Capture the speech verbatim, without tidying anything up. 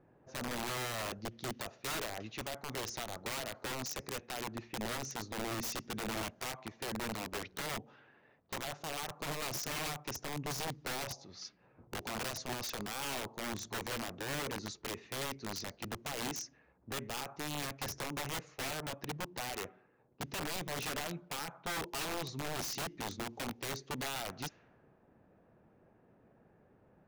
Essa manhã de quinta-feira, a gente vai conversar agora com o secretário de Finanças do município de Montauk, Fernando Alberton, que vai falar com relação à questão dos impostos. O Congresso Nacional, com os governadores, os prefeitos aqui do país, debatem a questão da reforma tributária, que também vai gerar impacto aos municípios no contexto da